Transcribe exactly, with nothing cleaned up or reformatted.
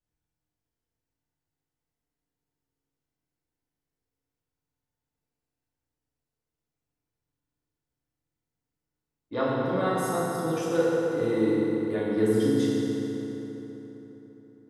Ya muhtemelen sen sonuçta e, yani bir yazıcı için